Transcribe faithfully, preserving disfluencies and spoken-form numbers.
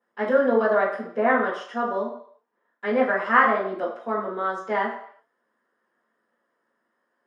I don't know whether I could bear much trouble. I never had any but poor mamma's death."